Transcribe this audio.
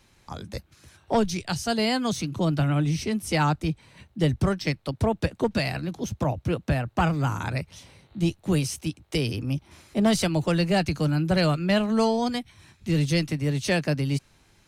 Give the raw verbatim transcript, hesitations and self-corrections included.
Alde. Oggi a Salerno si incontrano gli scienziati del progetto Copernicus proprio per parlare di questi temi. E noi siamo collegati con Andrea Merlone, dirigente di ricerca dell'Istituto